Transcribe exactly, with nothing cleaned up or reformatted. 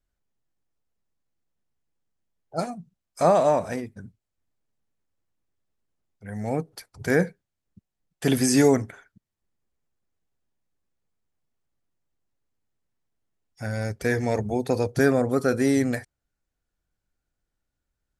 اه اه اه اي كده. ريموت ت تلفزيون. آه ت مربوطة، طب ت مربوطة دي.